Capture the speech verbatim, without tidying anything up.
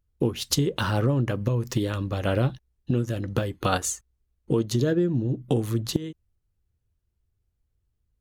ohikye aha roundabout ya Mbarara Northern Bypass ogirabemu ovuge